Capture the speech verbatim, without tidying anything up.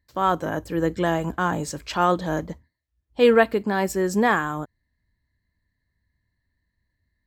father through the glaring eyes of childhood. He recognizes now